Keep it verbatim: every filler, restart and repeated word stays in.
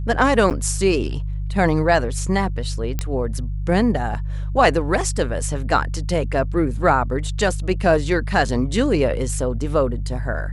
But I don't see, turning rather snappishly towards Brenda, why the rest of us have got to take up Ruth Roberts just because your cousin Julia is so devoted to her.